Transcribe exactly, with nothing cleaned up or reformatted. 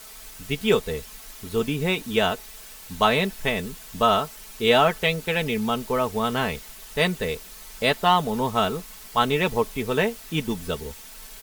দ্বিতীয়তে, যদিহে ইয়াক বায়েণ্ট ফেন বা এয়াৰ টেংকেৰে নিৰ্মাণ কৰা হোৱা নাই, তেন্তে এটা মনোহাল পানীৰে ভৰ্তি হ'লে ই ডুব যাব।